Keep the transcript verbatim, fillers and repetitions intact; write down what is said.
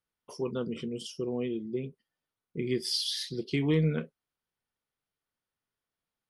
Afud amek n usefru ilelli deg tselkiwin.